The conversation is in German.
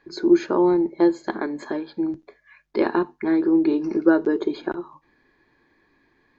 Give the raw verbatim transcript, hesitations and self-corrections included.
Zuschauern erste Anzeichen der Abneigung gegenüber Bötticher auf.